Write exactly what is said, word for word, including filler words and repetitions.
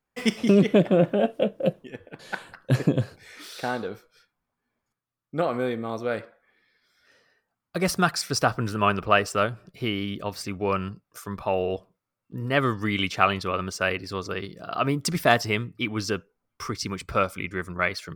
yeah. yeah. Kind of. Not a million miles away. I guess Max Verstappen doesn't mind the place, though. He obviously won from pole. Never really challenged by the Mercedes, was he? I mean, to be fair to him, it was a pretty much perfectly driven race from